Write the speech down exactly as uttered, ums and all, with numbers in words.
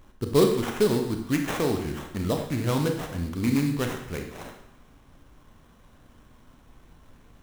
The boat was filled with Greek soldiers in lofty helmets and gleaming breastplates.